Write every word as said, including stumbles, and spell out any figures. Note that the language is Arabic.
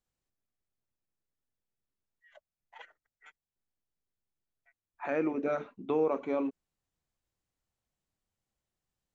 حلو ده، دورك يلا.